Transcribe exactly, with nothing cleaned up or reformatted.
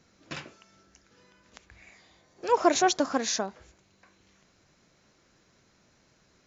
Ну, хорошо, что хорошо.